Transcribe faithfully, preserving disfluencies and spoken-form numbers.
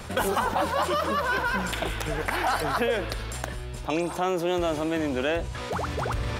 방탄소년단 선배님들의